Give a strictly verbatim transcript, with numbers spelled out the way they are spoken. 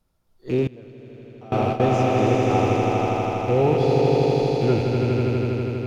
Il a résidé à Oslo.